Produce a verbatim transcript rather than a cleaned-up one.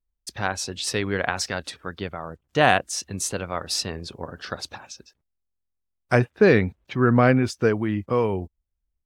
passage say we are to ask God to forgive our debts instead of our sins or our trespasses? I think to remind us that we owe